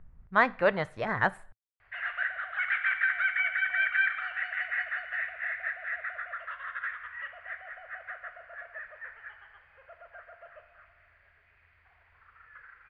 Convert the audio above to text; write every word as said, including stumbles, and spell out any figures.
My goodness, yes.